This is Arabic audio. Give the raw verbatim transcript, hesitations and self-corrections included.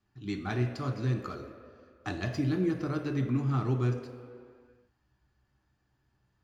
لماري تود لينكولن التي لم يتردد ابنها روبرت